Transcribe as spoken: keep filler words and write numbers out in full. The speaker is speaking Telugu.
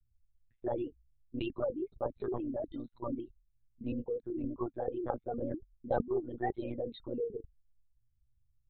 సరే, మీకు అది స్పష్టమైందా చూసుకోండి. దీనికోసం ఇంకోసారి నా సమయం, డబ్బు వృధా చేయదలుచుకోలేదు.